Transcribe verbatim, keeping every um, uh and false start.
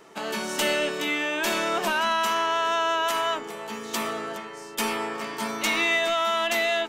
As if you have a choice, even if